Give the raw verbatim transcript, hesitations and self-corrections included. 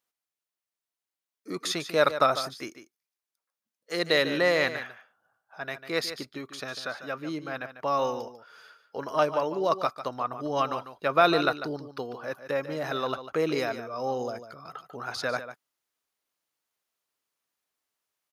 yksinkertaisesti edelleen hänen keskityksensä ja viimeinen pallo on aivan luokattoman huono ja välillä tuntuu, ettei miehellä ole peliälyä ollenkaan, kun hän siellä